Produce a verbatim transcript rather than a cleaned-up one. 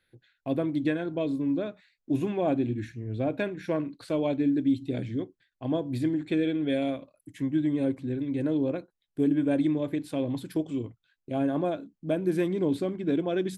Adam ki genel bazında uzun vadeli düşünüyor. Zaten şu an kısa vadeli de bir ihtiyacı yok. Ama bizim ülkelerin veya üçüncü dünya ülkelerinin genel olarak böyle bir vergi muafiyeti sağlaması çok zor. Yani ama ben de zengin olsam giderim Arabistan'a